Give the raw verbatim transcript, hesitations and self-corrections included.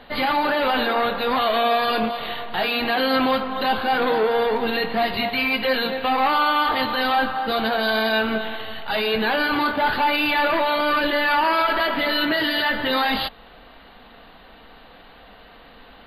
الجور والعدوان. أين المدخر لتجديد الفرائض والسنن؟ أين المتخير لإعادة الملة والشرع؟